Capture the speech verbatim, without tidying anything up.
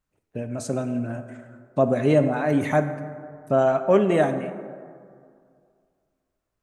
مثلا طبيعية مع أي حد. فقول لي يعني.